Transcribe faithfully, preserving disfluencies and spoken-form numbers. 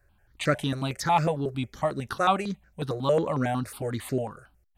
Truckee and Lake Tahoe will be partly cloudy with a low around forty-four.